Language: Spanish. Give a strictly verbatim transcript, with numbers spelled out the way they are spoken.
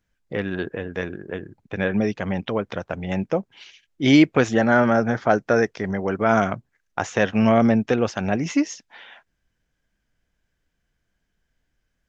el, el del el tener el medicamento o el tratamiento. Y pues ya nada más me falta de que me vuelva a hacer nuevamente los análisis